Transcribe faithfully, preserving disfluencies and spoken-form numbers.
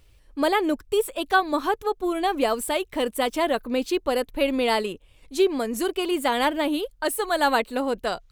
मला नुकतीच एका महत्त्वपूर्ण व्यावसायिक खर्चाच्या रकमेची परतफेड मिळाली, जी मंजूर केली जाणार नाही असं मला वाटलं होतं.